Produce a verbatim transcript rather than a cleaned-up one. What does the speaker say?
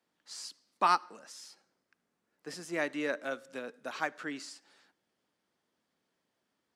spotless. This is the idea of the, the high priest